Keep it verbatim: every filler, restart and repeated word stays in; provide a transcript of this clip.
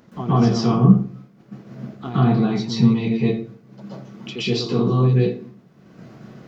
on its own. I'd like to make it just a little bit